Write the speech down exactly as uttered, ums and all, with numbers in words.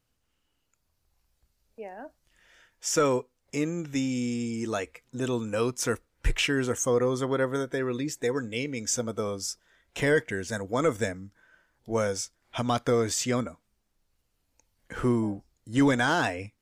Yeah. So in the like little notes or pictures or photos or whatever that they released, they were naming some of those characters, and one of them was Hamato Siono, who you and I